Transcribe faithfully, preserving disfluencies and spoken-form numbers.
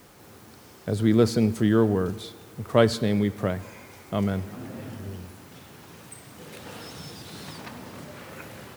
as we listen for your words. In Christ's name we pray. Amen.